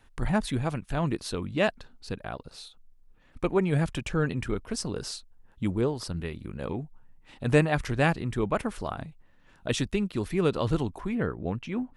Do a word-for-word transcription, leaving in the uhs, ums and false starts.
"Perhaps you haven't found it so yet," said Alice. "But when you have to turn into a chrysalis, you will some day, you know, and then after that into a butterfly, I should think you'll feel it a little queer, won't you?"